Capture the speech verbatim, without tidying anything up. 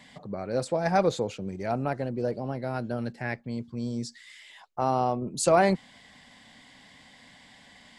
about it. That's why I have a social media. I'm not going to be like, oh my God, don't attack me, please. Um, so I